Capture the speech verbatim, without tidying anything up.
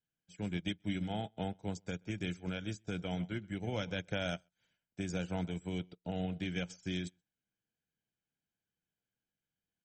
de dépouillement ont constaté des journalistes dans deux bureaux à Dakar. Des agents de vote ont déversé